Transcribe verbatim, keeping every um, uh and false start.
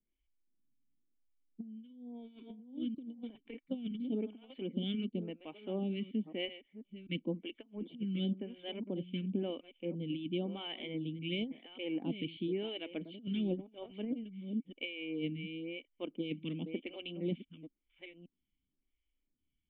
No, no, con ese aspecto de no saber cómo solucionar lo que me pasó a veces es, me complica mucho no entender, por ejemplo, en el idioma, en el inglés, el apellido de la persona o el nombre, eh, porque por más que tengo un inglés